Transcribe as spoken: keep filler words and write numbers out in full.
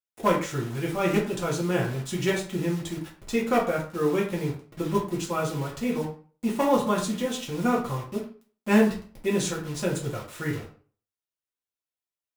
quite true that if I hypnotize a man and suggest to him to take up after awakening the book which lies on my table, he follows my suggestion without conflict, and, in a certain sense, without freedom.